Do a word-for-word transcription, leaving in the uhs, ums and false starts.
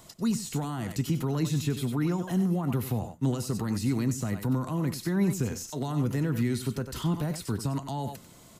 We strive to keep relationships real and wonderful. Melissa brings you insight from her own experiences, along with interviews with the top experts on all